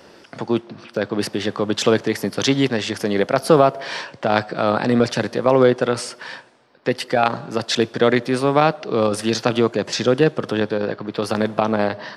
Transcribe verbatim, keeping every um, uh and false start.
Pokud to je jakoby spíš jakoby člověk, který chce něco řídit, než že chce někde pracovat, tak Animal Charity Evaluators teďka začali prioritizovat zvířata v divoké přírodě, protože to je jakoby to zanedbané